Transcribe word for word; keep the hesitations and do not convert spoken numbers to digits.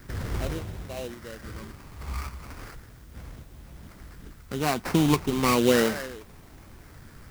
That is society that is. I got two looking my way.